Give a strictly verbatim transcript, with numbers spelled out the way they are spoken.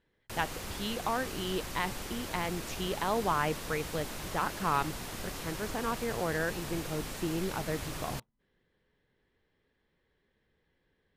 That's P R E S E N T L Y bracelets dot com for ten percent off your order using code Seeing Other People.